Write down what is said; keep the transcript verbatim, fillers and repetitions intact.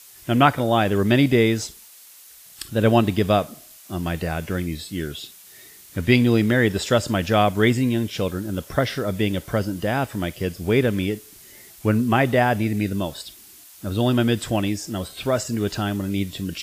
Now, I'm not going to lie, there were many days that I wanted to give up on my dad during these years. Now, being newly married, the stress of my job, raising young children, and the pressure of being a present dad for my kids weighed on me when my dad needed me the most. I was only in my mid-twenties, and I was thrust into a time when I needed to mature.